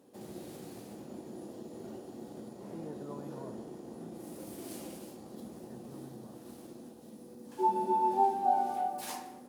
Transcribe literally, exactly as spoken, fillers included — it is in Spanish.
Sí, es lo mejor. Es lo mejor.